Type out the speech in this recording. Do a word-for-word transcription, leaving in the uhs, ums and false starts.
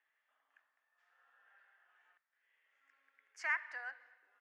Chapter